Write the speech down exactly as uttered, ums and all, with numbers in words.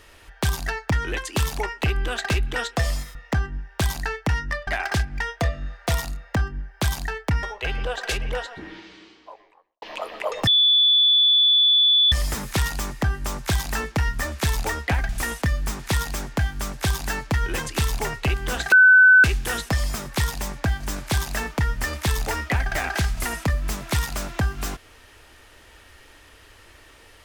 Let's eat potatoes, potatoes. Yeah. Potatoes, potatoes. Let's eat potatoes, potatoes.